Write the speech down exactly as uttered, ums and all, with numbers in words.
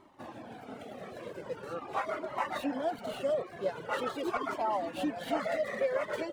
She loves to show. Yeah, she's just she, she's just very